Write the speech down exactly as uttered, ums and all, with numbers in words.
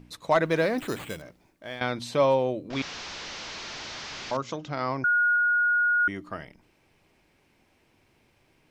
There's quite a bit of interest in it. And so we, Marshalltown, Ukraine.